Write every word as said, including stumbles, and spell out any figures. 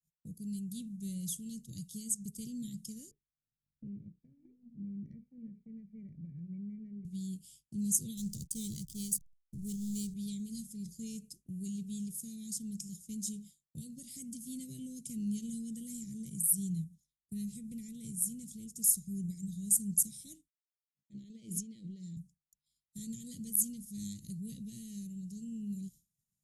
كنا نجيب شنط واكياس بتلمع كده ونقسم نفسنا فرق بقى، مننا اللي بي المسؤول عن تقطيع الاكياس واللي بيعملها في الخيط واللي بيلفها عشان ما تلخفنش، واكبر حد فينا بقى اللي هو كان يلا هو ده اللي هيعلق الزينه. كنا نحب نعلق الزينه في ليله السحور بقى، احنا خلاص هنتسحر هنعلق الزينه قبلها، هنعلق بقى الزينه في اجواء بقى رمضان